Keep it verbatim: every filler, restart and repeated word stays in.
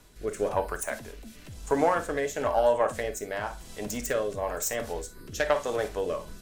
which will help protect it. For more information on all of our fancy math and details on our samples, check out the link below.